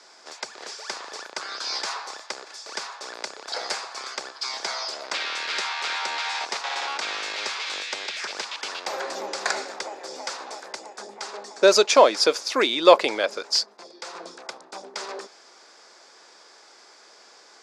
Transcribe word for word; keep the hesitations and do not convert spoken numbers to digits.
There's a choice of three locking methods.